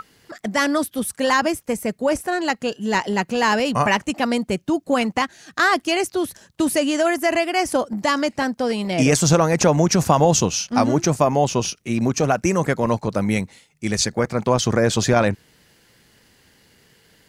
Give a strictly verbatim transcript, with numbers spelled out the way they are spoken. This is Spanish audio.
danos tus claves, te secuestran la, la, la clave y ah. prácticamente tu cuenta. Ah, ¿quieres tus, tus seguidores de regreso? Dame tanto dinero. Y eso se lo han hecho a muchos famosos, uh-huh. a muchos famosos y muchos latinos que conozco también. Y les secuestran todas sus redes sociales.